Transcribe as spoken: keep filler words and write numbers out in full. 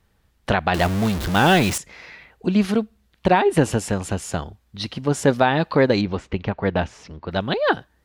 trabalha muito mais, o livro traz essa sensação de que você vai acordar e você tem que acordar às cinco da manhã.